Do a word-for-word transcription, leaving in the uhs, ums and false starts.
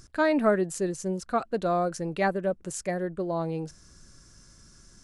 Kind-hearted citizens caught the dogs and gathered up the scattered belongings.